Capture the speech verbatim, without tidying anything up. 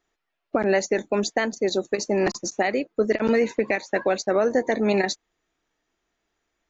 Quan les circumstàncies ho fessin necessari, podrà modificar-se qualsevol determinació.